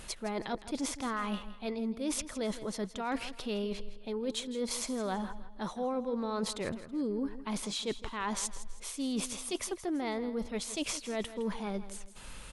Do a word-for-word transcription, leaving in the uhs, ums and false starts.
ran up to the sky, and in this cliff was a dark cave in which lived Scylla, a horrible monster who, as the ship passed, seized six of the men with her six dreadful heads.